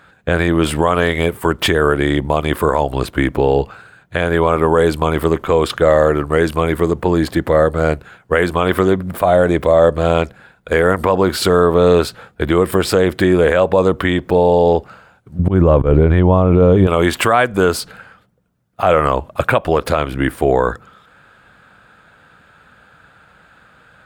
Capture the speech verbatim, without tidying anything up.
and he was running it for charity, money for homeless people, and he wanted to raise money for the Coast Guard and raise money for the police department, raise money for the fire department. They're in public service. They do it for safety. They help other people. We love it. And he wanted to, you know, he's tried this, I don't know, a couple of times before.